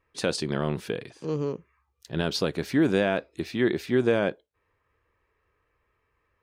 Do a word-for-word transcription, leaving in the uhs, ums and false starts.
testing their own faith. Mm-hmm. And I was like, if you're that, if you're, if you're that